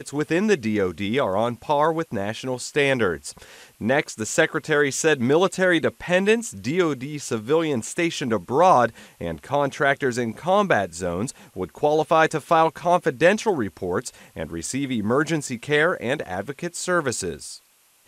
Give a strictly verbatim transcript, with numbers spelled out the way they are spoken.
within the D O D are on par with national standards. Next, the Secretary said military dependents, D O D civilians stationed abroad, and contractors in combat zones would qualify to file confidential reports and receive emergency care and advocate services.